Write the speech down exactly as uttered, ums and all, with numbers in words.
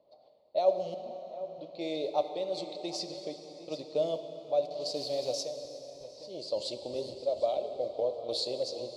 É algo muito do que apenas o que tem sido feito dentro de campo, o trabalho que vocês vêm exercendo? Sim, são cinco meses de trabalho, concordo com você, mas se a gente